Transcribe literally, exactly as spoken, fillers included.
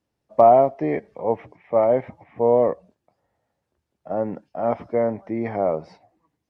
A party of five for an Afghan tea house.